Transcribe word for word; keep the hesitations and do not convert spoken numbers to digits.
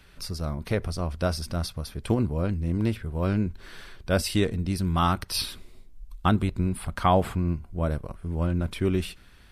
zu sagen, okay, pass auf, das ist das, was wir tun wollen, nämlich wir wollen das hier in diesem Markt anbieten, verkaufen, whatever. Wir wollen natürlich